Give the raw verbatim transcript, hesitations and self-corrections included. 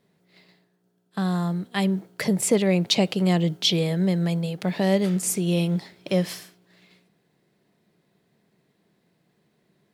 Um, I'm considering checking out a gym in my neighborhood and seeing if